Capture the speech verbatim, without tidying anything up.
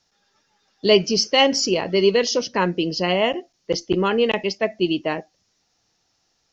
L'existència de diversos càmpings a Ayr testimonien aquesta activitat.